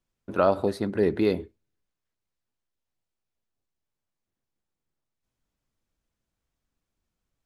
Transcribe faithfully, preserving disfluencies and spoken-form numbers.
El trabajo es siempre de pie.